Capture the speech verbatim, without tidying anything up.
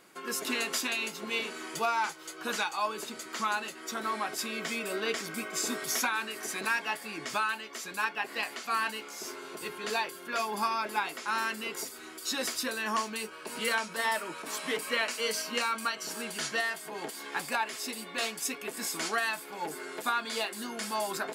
This can't change me, why? Cause I always keep the chronic. Turn on my T V, the Lakers beat the Supersonics. And I got the Ebonics, and I got that Phonics. If you like flow hard like Onyx, just chillin', homie, yeah, I'm battle. Spit that ish, yeah, I might just leave you baffled. I got a chitty bang ticket, this a raffle. Find me at New Mo's.